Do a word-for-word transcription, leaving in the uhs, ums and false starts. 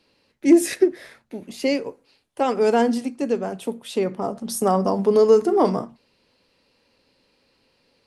Biz bu şey tam öğrencilikte de ben çok şey yapardım, sınavdan bunalırdım ama